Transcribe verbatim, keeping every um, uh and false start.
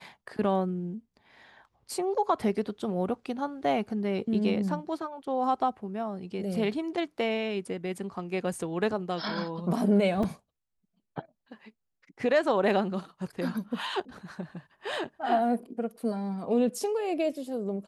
그런 친구가 되기도 좀 어렵긴 한데, 근데 이게 음, 상부상조 하다 보면 이게 제일 네. 힘들 때 이제 맺은 관계가 진짜 오래 간다고. 맞네요. 그래서 오래 간 것 같아요. 아, 그렇구나. 오늘 친구 얘기해 주셔서 너무